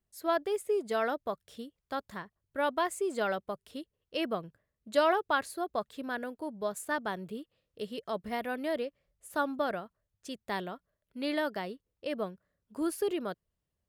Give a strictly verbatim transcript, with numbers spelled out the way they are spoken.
ସ୍ୱଦେଶୀ ଜଳପକ୍ଷୀ ତଥା ପ୍ରବାସୀ ଜଳପକ୍ଷୀ ଏବଂ ଜଳପାର୍ଶ୍ୱ ପକ୍ଷୀମାନଙ୍କୁ ବସା ବାନ୍ଧି ଏହି ଅଭୟାରଣ୍ୟରେ ସମ୍ବର, ଚିତାଲ, ନୀଳଗାଇ ଏବଂ ଘୁଷୁରି ମଧ୍ୟ